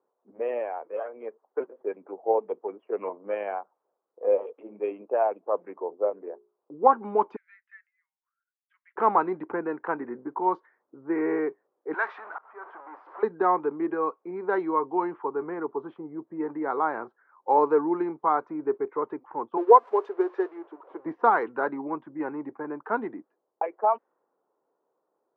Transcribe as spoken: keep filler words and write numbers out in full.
mayor, the youngest person to hold the position of mayor uh, in the entire Republic of Zambia. What motivated you to become an independent candidate? Because the election appears to be split down the middle. Either you are going for the main opposition U P N D alliance or the ruling party, the Patriotic Front. So what motivated you to, to decide that you want to be an independent candidate? I come